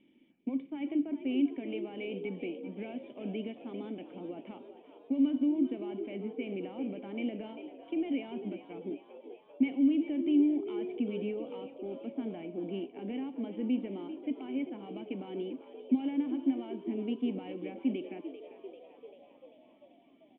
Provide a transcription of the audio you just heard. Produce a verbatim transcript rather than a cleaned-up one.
Motorcycle पर paint करने वाले डिब्बे, ब्रश और दीगर सामान रखा हुआ था। वो मजदूर जवाद फैजी से मिला और बताने लगा कि मैं रियाज बसरा हूँ। मैं उम्मीद करती हूँ आज की वीडियो आपको पसंद आई होगी। अगर आप मजहबी जमा सिपाही सहाबा के बानी मौलाना हक नवाज जंगवी की बायोग्राफी देखना